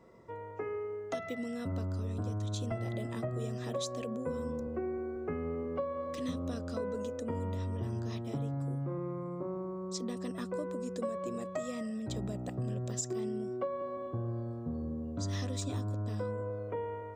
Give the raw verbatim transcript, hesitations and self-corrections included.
Tapi mengapa kau yang jatuh cinta dan aku yang harus terbuang? Kenapa kau begitu mudah melangkah dariku, sedangkan aku begitu mati-matian mencoba tak melepaskanmu? Seharusnya aku tahu